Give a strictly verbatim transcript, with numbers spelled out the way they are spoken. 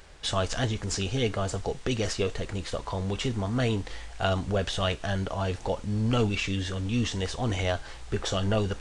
site. As you can see here, guys, I've got big S E O techniques dot com, which is my main um, website, and I've got no issues on using this on here because I know the